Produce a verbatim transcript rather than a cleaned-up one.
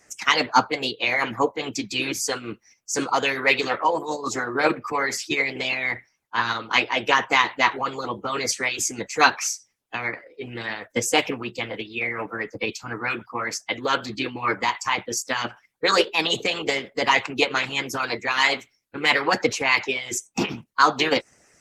it's kind of up in the air. I'm hoping to do some some other regular ovals or road course here and there. Um, I, I got that that one little bonus race in the trucks or in the, the second weekend of the year over at the Daytona Road Course. I'd love to do more of that type of stuff. Really anything that, that I can get my hands on to drive, no matter what the track is, I'll do it.